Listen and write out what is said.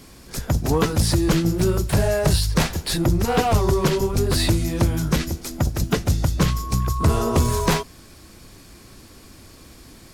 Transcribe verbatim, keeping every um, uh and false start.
What's in the past, tomorrow is here. Love.